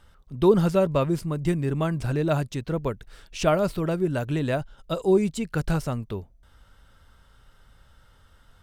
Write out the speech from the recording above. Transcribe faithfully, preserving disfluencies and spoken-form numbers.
दोन हजार बावीस मध्ये निर्माण झालेला हा चित्रपट शाळा सोडावी लागलेल्या अओईची कथा सांगतो.